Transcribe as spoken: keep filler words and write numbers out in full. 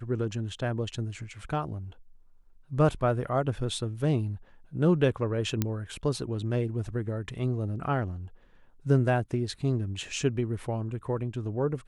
religion established in the Church of Scotland. But by the artifice of Vane, no declaration more explicit was made with regard to England and Ireland than that these kingdoms should be reformed according to the Word of